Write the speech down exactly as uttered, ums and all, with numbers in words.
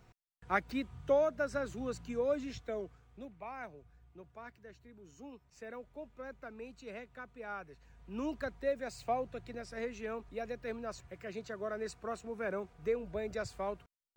Aqui todas as ruas que hoje estão no bairro, no Parque das Tribos um, serão completamente recapeadas. Nunca teve asfalto aqui nessa região e a determinação é que a gente agora nesse próximo verão dê um banho de asfalto.